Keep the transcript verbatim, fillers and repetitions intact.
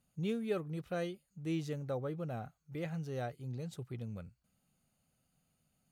निउयर्कनिफ्राय दैजों दावबायबोना बे हानजाया इंलेण्ड सौफैदोंमोन।